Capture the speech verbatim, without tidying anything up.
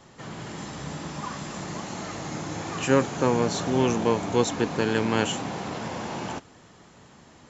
чертова служба в госпитале мэш